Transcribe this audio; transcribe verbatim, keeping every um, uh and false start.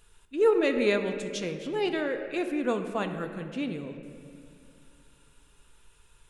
You may be able to change later if you don't find her congenial.